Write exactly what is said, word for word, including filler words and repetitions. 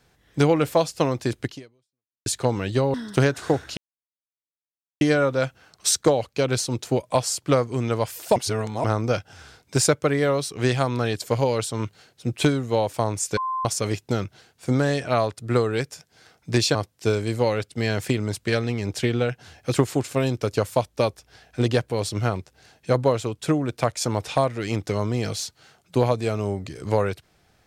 Det håller fast honom tills piketbussen kommer. Jag står helt chockerade och skakade som två asplöv under vad fan som hände. Det separerar oss och vi hamnar i ett förhör som, som tur var fanns det massa vittnen. För mig är allt blurrigt. Det känns att vi varit med en filminspelning, en thriller. Jag tror fortfarande inte att jag fattat eller greppat vad som hänt. Jag är bara så otroligt tacksam att Harry inte var med oss. Då hade jag nog varit